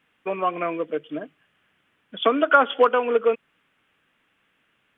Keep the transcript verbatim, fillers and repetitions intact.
Loan வாங்கினவங்க பிரச்சனை. சொந்த காசு போட்டவங்களுக்கு வந்து